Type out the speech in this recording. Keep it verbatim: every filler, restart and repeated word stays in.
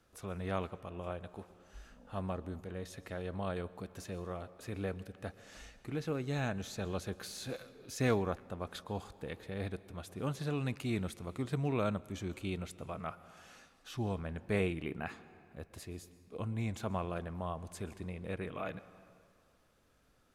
Sellainen jalkapallo aina, kun Hammarbyn peleissä käy ja maajoukkuetta seuraa silleen, mutta että kyllä se on jäänyt sellaiseksi seurattavaksi kohteeksi ja ehdottomasti on se sellainen kiinnostava. Kyllä se mulle aina pysyy kiinnostavana Suomen peilinä, että siis on niin samanlainen maa, mutta silti niin erilainen.